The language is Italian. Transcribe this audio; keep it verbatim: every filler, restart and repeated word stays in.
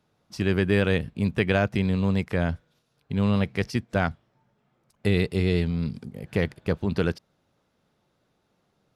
farceli vedere integrati in un'unica, in un'unica città, e, e che, che appunto è la